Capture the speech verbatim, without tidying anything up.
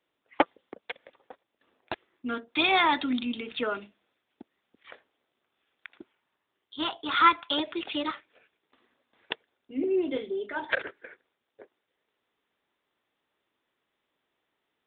Nå, der er du, lille John. Ja, jeg har et æble til dig. Mm, det er lækkert.